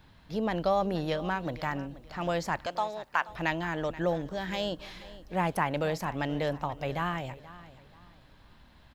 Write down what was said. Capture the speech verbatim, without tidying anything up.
ที่มันก็มีเยอะมากเหมือนกันทางบริษัทก็ต้องตัดพนักงานลดลงเพื่อให้รายจ่ายในบริษัทมันเดินต่อไปได้อะ